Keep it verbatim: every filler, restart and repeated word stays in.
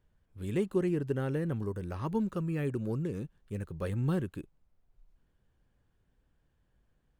விலை குறையறதுனால நம்மளோட லாபம் கம்மியாயிடுமோன்னு எனக்கு பயமா இருக்கு.